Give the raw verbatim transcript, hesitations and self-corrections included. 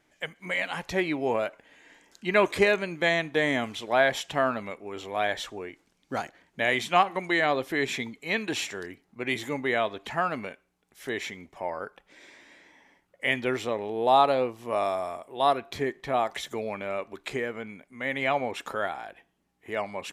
And man, I tell you what, you know, Kevin Van Dam's last tournament was last week. Right. Now, he's not going to be out of the fishing industry, but he's going to be out of the tournament fishing part. And there's a lot of uh, a lot of TikToks going up with Kevin. Man, he almost cried. He almost